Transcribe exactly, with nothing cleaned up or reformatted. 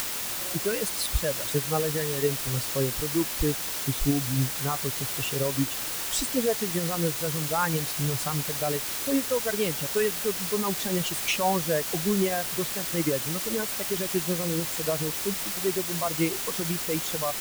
I to jest sprzedaż, jest znalezienie rynku na swoje produkty, usługi, na to, co chce się robić. Wszystkie rzeczy związane z zarządzaniem, z finansami i tak dalej, to jest do ogarnięcia, to jest do, do nauczenia się z książek, ogólnie dostępnej wiedzy. Natomiast takie rzeczy związane ze sprzedażą, to powiedziałbym bardziej osobiste i trzeba